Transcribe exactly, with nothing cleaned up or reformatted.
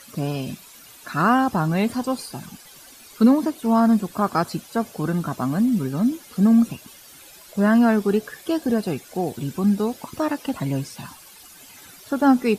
네, 가방을 사줬어요. 분홍색 좋아하는 조카가 직접 고른 가방은 물론 분홍색. 고양이 얼굴이 크게 그려져 있고 리본도 커다랗게 달려있어요. 초등학교